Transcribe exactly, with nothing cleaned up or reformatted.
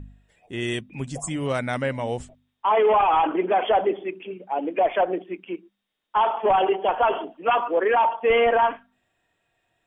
e muchitsiwa na mai maofa aiwa handingashamisiki handingashamisiki actually takazviziva gore rapera